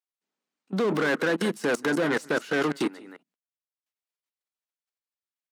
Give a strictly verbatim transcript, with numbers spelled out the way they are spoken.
Добрая традиция, с годами ставшая рутиной.